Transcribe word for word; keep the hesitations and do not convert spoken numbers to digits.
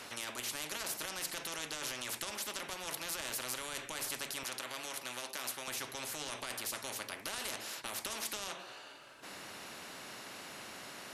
Необычная игра, странность которой даже не в том, что тропоморфный заяц разрывает пасти таким же тропоморфным волкам с помощью кунг-фу, лопат, тесаков и так далее, а в том, что...